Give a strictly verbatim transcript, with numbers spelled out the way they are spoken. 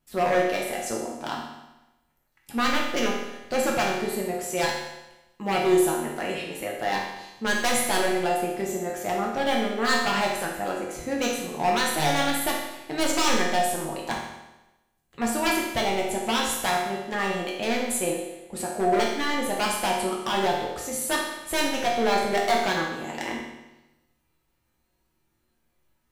sua oikeaan suuntaan. Mä oon oppinut tosi paljon kysymyksiä mua viisaammilta ihmisiltä ja mä oon testaillut erilaisia kysymyksiä. Mä oon todennut nämä kahdeksan sellaisiksi hyviksi mun omassa elämässä ja myös valmentaessa muita. Mä suosittelen, että sä vastaat nyt näihin ensin, kun sä kuulet näin, niin sä vastaat sun ajatuksissa sen, mikä tulee sulle ekana mieleen.